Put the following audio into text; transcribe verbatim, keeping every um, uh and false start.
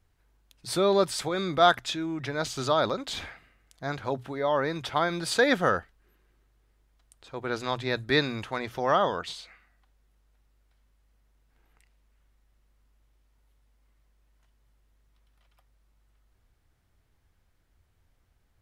So let's swim back to Genesta's island and hope we are in time to save her. Let's hope it has not yet been twenty-four hours.